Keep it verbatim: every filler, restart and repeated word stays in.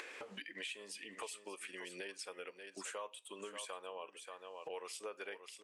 Mission Impossible filmindeydi sanırım. Uşağı tuttuğunda bir sahne vardı. Bir sahne vardı. Orası da direkt Orası